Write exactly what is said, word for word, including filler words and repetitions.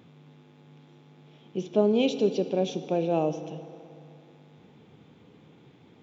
исполняй что у тебя прошу пожалуйста